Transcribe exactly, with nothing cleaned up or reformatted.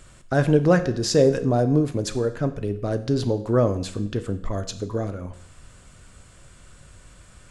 I have neglected to say that my movements were accompanied by dismal groans from different parts of the grotto.